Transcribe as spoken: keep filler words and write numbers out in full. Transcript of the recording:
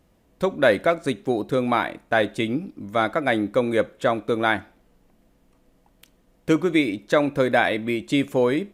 thúc đẩy các dịch vụ thương mại, tài chính và các ngành công nghiệp trong tương lai. Thưa quý vị, trong thời đại bị chi phối